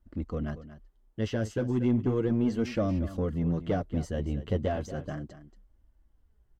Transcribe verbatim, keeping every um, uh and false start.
می کند. نشسته بودیم دور میز و شام می خوردیم و گپ می زدیم که در زدند.